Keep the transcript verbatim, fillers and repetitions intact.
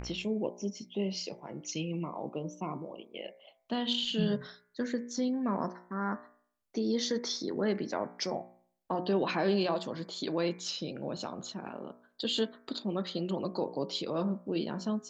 其实我自己最喜欢金毛跟萨摩耶，但是就是金毛它第一是体味比较重。哦，对，我还有一个要求是体味轻，我想起来了，就是不同的品种的狗狗体味会不一样，像